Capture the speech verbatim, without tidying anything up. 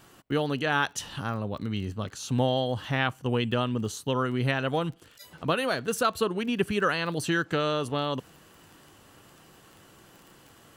We only got, I don't know what, maybe like small half the way done with the slurry we had, everyone. But anyway, this episode, we need to feed our animals here because, well,